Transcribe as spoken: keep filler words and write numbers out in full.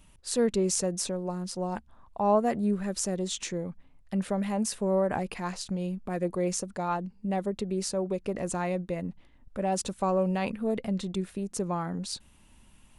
Certes, said Sir Launcelot, all that you have said is true, and from henceforward I cast me, by the grace of God, never to be so wicked as I have been, but as to follow knighthood and to do feats of arms.